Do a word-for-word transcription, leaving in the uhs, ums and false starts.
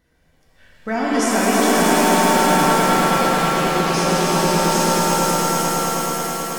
Brown decided to